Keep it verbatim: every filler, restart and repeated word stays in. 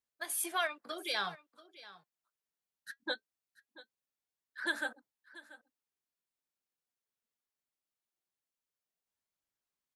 那西方人不都这样？